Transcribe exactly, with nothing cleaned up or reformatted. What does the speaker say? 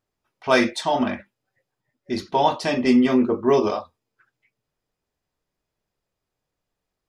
played Tommy, his bartending younger brother.